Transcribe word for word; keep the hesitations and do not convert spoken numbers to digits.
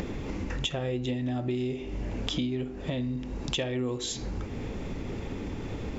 chigenabe, kheer and gyros.